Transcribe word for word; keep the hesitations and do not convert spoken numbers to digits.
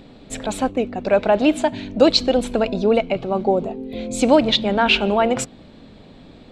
красоты, которая продлится до четырнадцатого июля этого года. Сегодняшняя наша онлайн-экскурсия